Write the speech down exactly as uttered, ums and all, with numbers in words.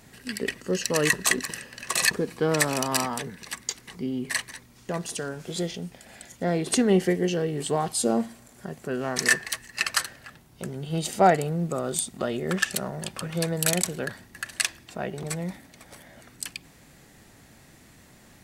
First of all, you put, put the um, the dumpster in position. Now I use too many figures. I'll use Lotso. I put it on there, and he's fighting Buzz Lightyear, so I'll put him in there because they're fighting in there.